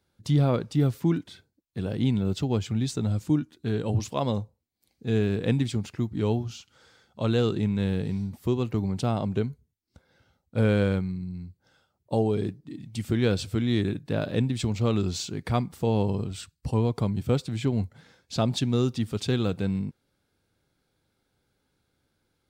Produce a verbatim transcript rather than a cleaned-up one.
de har, de har fulgt, eller en eller to af journalisterne har fulgt øh, Aarhus Fremad, øh, anden divisionsklub i Aarhus, og lavet en, øh, en fodbolddokumentar om dem. Øhm, og øh, de følger selvfølgelig der anden divisionsholdets kamp for at prøve at komme i første division, samtidig med, de fortæller den